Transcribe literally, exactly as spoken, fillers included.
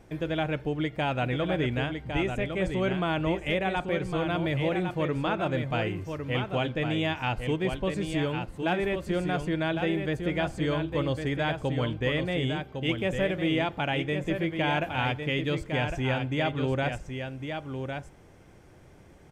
de la República, Danilo Medina, dice que su hermano era la persona mejor informada del país, el cual tenía a su disposición la Dirección Nacional de Investigación, conocida como el D N I, y que servía para identificar a aquellos que hacían diabluras